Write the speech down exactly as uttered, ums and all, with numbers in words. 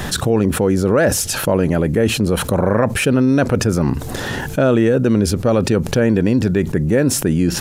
is calling for his arrest following allegations of corruption and nepotism. Earlier, the municipality obtained an interdict against the youth